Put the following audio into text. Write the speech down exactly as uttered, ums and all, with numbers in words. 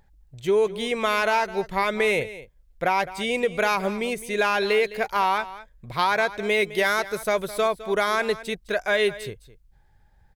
जोगीमारा गुफामे, प्राचीन ब्राह्मी शिलालेख आ भारतमे ज्ञात सबसँ पुरान चित्र अछि।